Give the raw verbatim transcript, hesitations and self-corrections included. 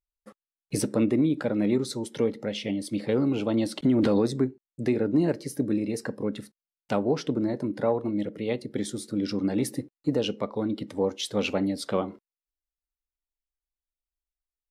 Из-за пандемии коронавируса устроить прощание с Михаилом Жванецким не удалось бы, да и родные артисты были резко против того, чтобы на этом траурном мероприятии присутствовали журналисты и даже поклонники творчества Жванецкого.